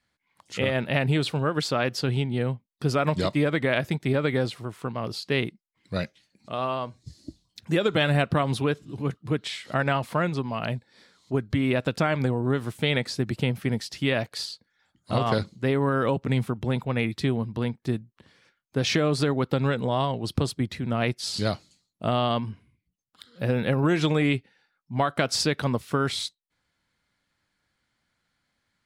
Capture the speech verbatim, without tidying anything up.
Sure. And and he was from Riverside, so he knew. Because I don't yep. think the other guy, I think the other guys were from out of state. Right. Um, the other band I had problems with, which are now friends of mine, would be, at the time they were River Phoenix, they became Phoenix T X. Um, okay. They were opening for Blink one eighty-two when Blink did the shows there with Unwritten Law. It was supposed to be two nights. Yeah. Um, and, and originally, Mark got sick on the first